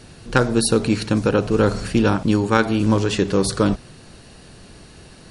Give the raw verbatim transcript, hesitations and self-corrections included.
W tak wysokich temperaturach chwila nieuwagi i może się to skończyć.